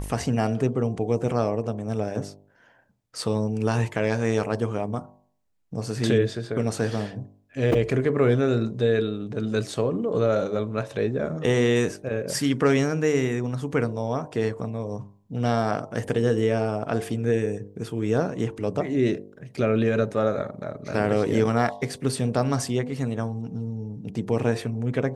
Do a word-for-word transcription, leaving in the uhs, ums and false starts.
fascinante, pero un poco aterrador también a la vez, son las descargas de rayos gamma. No sé Sí, si sí, sí. conoces también. Eh, creo que proviene del, del, del, del Sol o de, de alguna estrella. Eh, Eh, sí, provienen de una supernova, que es cuando una estrella llega al fin de, de su vida y explota. y claro, libera toda la, la, la Claro, y es energía. una explosión tan masiva que genera un, un tipo de radiación muy característica